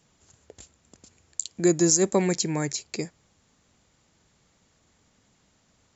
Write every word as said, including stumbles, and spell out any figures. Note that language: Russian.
гдз по математике